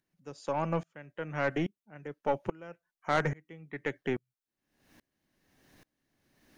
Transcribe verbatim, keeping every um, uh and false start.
the son of Fenton Hardy and a popular hard-hitting detective.